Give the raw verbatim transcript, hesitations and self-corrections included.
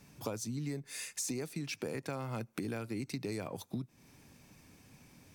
Brasilien. Sehr viel später hat Bela Reti, der ja auch gut